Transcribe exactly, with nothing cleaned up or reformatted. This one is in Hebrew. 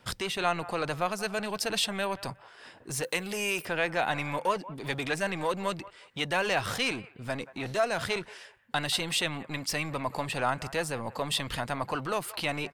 החטיא שלנו כל הדבר הזה, ואני רוצה לשמר אותו. זה אין לי כרגע, אני מאוד, ובגלל זה אני מאוד מאוד ידע להכיל, ואני יודע להכיל אנשים שהם נמצאים במקום של האנטיתזה, במקום שמבחינתם הכל בלוף, כי אני